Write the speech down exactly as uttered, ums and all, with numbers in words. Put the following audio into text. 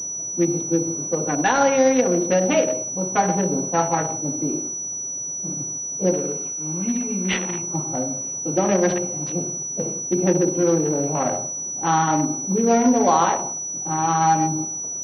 We just moved to the Silicon Valley area, and we said, hey, let's start a business. How hard can it be? It was really, really hard. So don't ever because it's really, really hard. Um, we learned a lot. Um,